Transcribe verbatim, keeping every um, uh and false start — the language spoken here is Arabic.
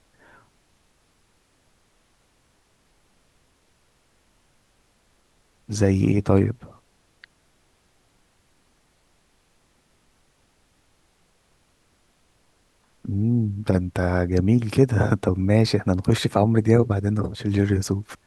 زي ايه طيب؟ مم، ده انت جميل كده. طب ماشي، احنا نخش في عمرو دياب وبعدين نخش لجورج وسوف.